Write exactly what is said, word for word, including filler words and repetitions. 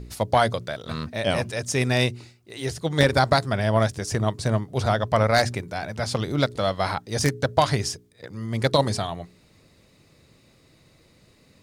paikotellen. Mm, et, et, et siinä ei, ja sitten kun mietitään Batmania monesti, että siinä on, siinä on usein aika paljon räiskintää, niin tässä oli yllättävän vähän. Ja sitten pahis, minkä Tomi sanoi mun.